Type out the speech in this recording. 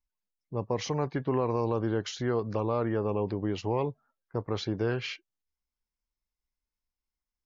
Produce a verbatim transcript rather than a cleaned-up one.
La persona titular de la direcció de l'àrea de l'audiovisual, que presideix